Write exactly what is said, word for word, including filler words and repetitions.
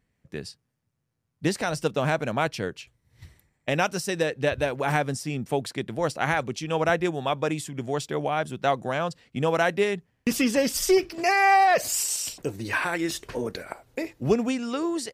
this. This kind of stuff don't happen in my church. And not to say that that that I haven't seen folks get divorced. I have. But you know what I did with my buddies who divorced their wives without grounds? You know what I did? This is a sickness of the highest order. When we lose